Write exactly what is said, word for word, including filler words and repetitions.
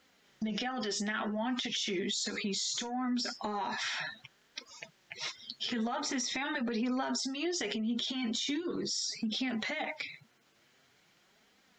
Miguel does not want to choose, so he storms off. He loves his family, but he loves music, and he can't choose. He can't pick.